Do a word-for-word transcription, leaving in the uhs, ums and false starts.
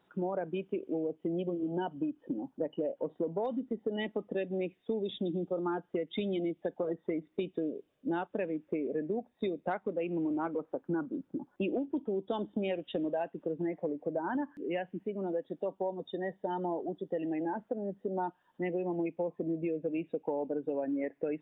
mora biti u ocjenjivanju na bitno. Dakle, osloboditi se nepotrebnih, suvišnih informacija, činjenica koje se ispituju, napraviti redukciju tako da imamo naglasak na bitno. I uputu u tom smjeru ćemo dati kroz nekoliko dana. Ja sam sigurna da će to pomoći ne samo učiteljima i nastavnicima, nego imamo i posebni dio za visoko obrazovanje, jer to